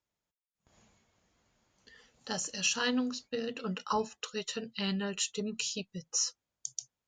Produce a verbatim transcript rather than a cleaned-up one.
Das Erscheinungsbild und Auftreten ähnelt dem Kiebitz.